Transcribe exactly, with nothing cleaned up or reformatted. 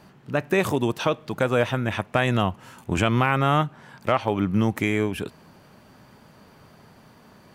بدك تاخد وتحط وكذا يا حني حطينا وجمعنا راحوا بالبنوكي وش...